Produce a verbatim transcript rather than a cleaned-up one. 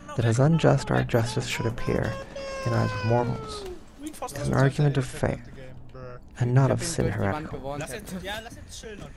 that as unjust our justice should appear in eyes of mortals is an argument of faith, and not of sin heretical.